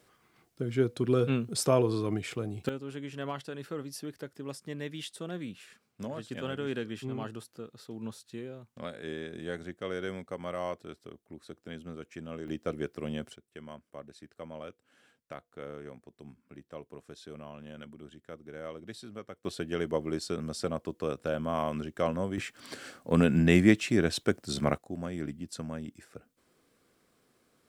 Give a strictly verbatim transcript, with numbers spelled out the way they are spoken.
Takže tohle hmm. stálo za zamyšlení. To je to, že když nemáš ten I F R výcvik, tak ty vlastně nevíš, co nevíš. No, že ti to nedojde, když hmm. nemáš dost soudnosti. A... No, jak říkal jeden kamarád, to kluk, se kterým jsme začínali lítat větroně před těma pár desítkama let, tak jo, on potom lítal profesionálně, nebudu říkat kde, ale když jsme takto seděli, bavili jsme se na toto téma a on říkal, no víš, on největší respekt z mraku mají lidi, co mají I F R.